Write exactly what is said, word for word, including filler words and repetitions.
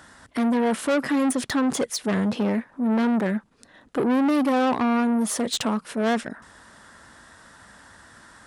And there are four kinds of tomtits round here, remember, but we may go on with such talk forever.